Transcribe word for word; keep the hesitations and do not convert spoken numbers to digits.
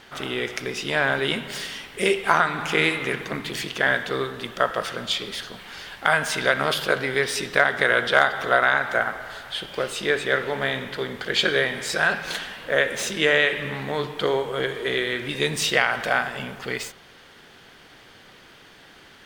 ecclesiali e anche del pontificato di Papa Francesco. Anzi, la nostra diversità, che era già acclarata su qualsiasi argomento in precedenza, eh, si è molto eh, evidenziata in questo.